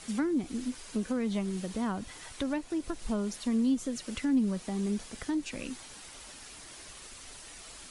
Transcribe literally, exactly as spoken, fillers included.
Vernon, encouraging the doubt, directly proposed her niece's returning with them into the country.